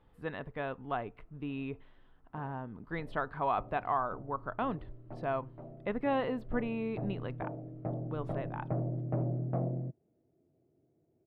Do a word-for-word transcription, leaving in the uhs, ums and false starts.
in Ithaca, like the um, Green Star Co-op, that are worker owned. So Ithaca is pretty neat like that. We'll say that.